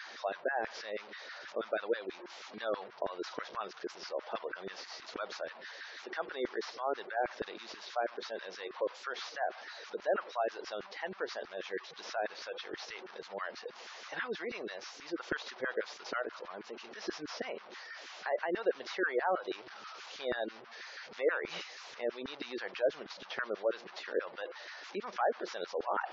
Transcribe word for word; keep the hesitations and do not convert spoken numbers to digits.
reply back saying, oh, and by the way, we know all of this correspondence because this is all public on the N C C's website. The company responded back that it uses five percent as a, quote, first step, but then applies its own ten percent measure to decide if such a restatement is warranted. And I was reading this. These are the first two paragraphs of this article. I'm thinking, this is insane. I, I know that materiality can vary, and we need to use our judgment to determine what is material, but even five percent is a lot.